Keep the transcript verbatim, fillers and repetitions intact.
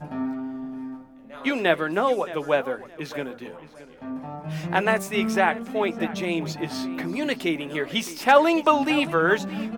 You never know what the weather is going to do. And that's the exact point that James is communicating here. He's telling believers